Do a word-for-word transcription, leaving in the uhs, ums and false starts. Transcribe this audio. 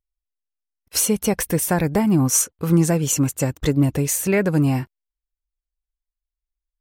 Все тексты Сары Даниус, вне зависимости от предмета исследования,